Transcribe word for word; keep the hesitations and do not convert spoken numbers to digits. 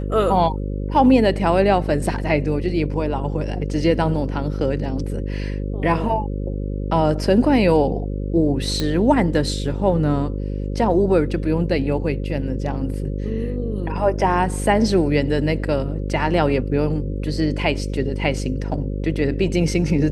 嗯哦，泡面的调味料粉撒太多，就是也不会捞回来，直接当浓汤喝这样子。然后呃，存款有五十万的时候呢，这样 Uber 就不用等优惠券了这样子。嗯，然后加三十五元的那个加料也不用，就是太觉得太心痛，就觉得毕竟心情是